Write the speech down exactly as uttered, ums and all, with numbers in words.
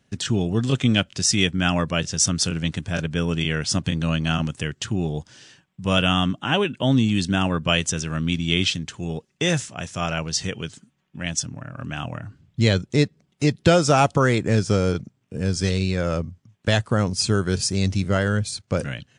the tool. We're looking up to see if Malwarebytes has some sort of incompatibility or something going on with their tool. But um, I would only use Malwarebytes as a remediation tool if I thought I was hit with ransomware or malware. Yeah, it it does operate as a as a uh, background service antivirus, but right.